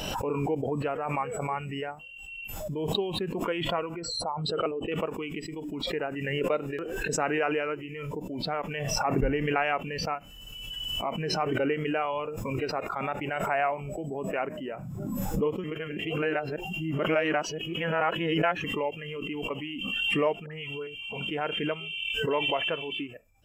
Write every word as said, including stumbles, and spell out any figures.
और उनको बहुत ज़्यादा मान सम्मान दिया। दोस्तों से तो कई स्टारों के साम शक्ल होते हैं पर कोई किसी को पूछ के राजी नहीं है, पर खेसारी लाल यादव जी ने उनको पूछा, अपने साथ गले मिलाया, अपने साथ अपने साथ गले मिला और उनके साथ खाना पीना खाया, उनको बहुत प्यार किया। दोस्तों फ्लॉप नहीं होती, वो कभी फ्लॉप नहीं हुए, उनकी हर फिल्म ब्लॉकबस्टर होती है।